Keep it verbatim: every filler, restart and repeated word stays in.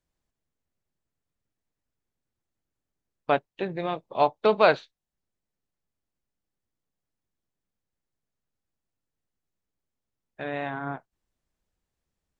बत्तीस दिमाग, ऑक्टोपस। अरे यार,